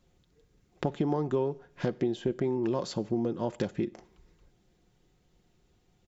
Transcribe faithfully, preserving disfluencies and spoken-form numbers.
Pokemon Go has been sweeping lots of women off their feet.